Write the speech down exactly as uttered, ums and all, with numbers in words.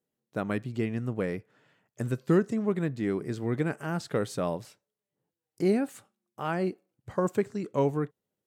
that might be getting in the way. And the third thing we're going to do is we're going to ask ourselves, if I perfectly overcame